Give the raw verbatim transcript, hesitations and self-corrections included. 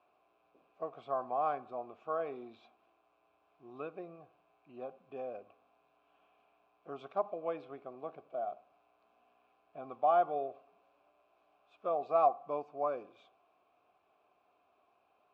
Focus our minds on the phrase, living yet dead. There's a couple ways we can look at that. And the Bible spells out both ways.